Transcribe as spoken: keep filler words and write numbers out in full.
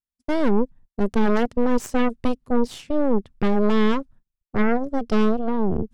so that I let myself be consumed by love all the day long.